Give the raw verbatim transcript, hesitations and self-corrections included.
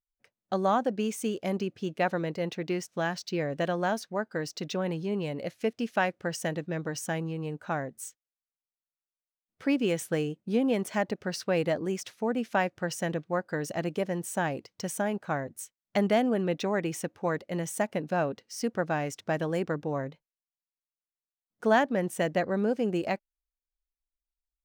A law the B C N D P government introduced last year that allows workers to join a union if fifty-five percent of members sign union cards. Previously, unions had to persuade at least forty-five percent of workers at a given site to sign cards, and then win majority support in a second vote supervised by the labor board. Gladman said that removing the